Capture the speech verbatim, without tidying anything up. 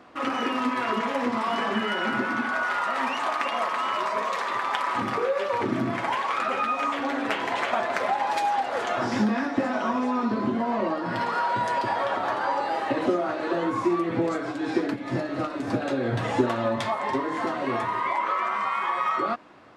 Snap that on the floor. It's alright, I know the senior boards are just going to be ten times better, so we're excited.